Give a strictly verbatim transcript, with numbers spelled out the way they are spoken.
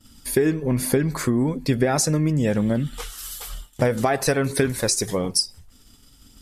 Film und Filmcrew diverse Nominierungen bei weiteren Filmfestivals.